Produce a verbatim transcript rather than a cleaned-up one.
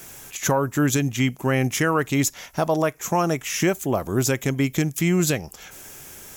Chargers and Jeep Grand Cherokees have electronic shift levers that can be confusing.